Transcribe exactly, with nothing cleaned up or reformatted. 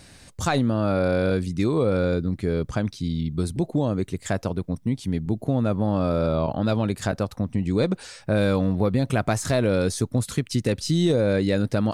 Prime hein, euh, vidéo, euh, donc euh, Prime qui bosse beaucoup hein, avec les créateurs de contenu, qui met beaucoup en avant, euh, en avant les créateurs de contenu du web. Euh, on voit bien que la passerelle euh, se construit petit à petit. Euh, il y a notamment